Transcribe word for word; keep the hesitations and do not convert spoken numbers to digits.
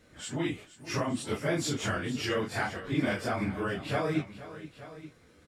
Sweet. Trump's defense attorney, Joe Tacopina, telling Greg Kelly,